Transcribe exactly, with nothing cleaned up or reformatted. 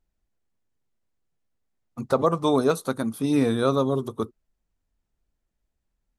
انت برضو يا اسطى كان في رياضة برضو كنت